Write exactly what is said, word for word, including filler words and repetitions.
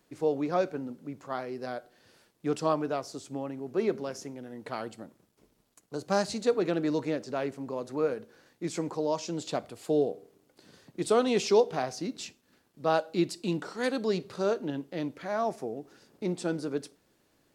Before we hope and we pray that your time with us this morning will be a blessing and an encouragement. This passage that we're going to be looking at today from God's Word is from Colossians chapter four. It's only a short passage, but it's incredibly pertinent and powerful in terms of its